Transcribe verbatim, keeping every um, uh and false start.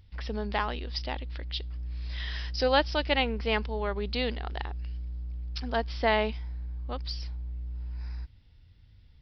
maximum value of static friction. So let's look at an example where we do know that. Let's say, whoops,